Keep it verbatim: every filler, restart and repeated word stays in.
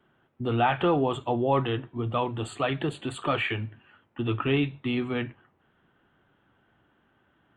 The latter was awarded without the slightest discussion to the great David